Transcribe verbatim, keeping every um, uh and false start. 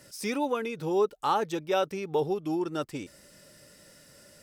સિરુવણી ધોધ આ જગ્યાથી બહુ દૂર નથી.